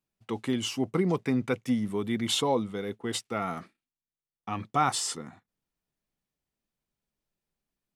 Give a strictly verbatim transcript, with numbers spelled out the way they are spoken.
Che il suo primo tentativo di risolvere questa impasse